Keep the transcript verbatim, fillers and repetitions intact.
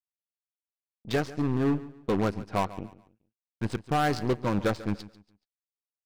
Justin knew, but wasn't talking. The surprised look on Justin's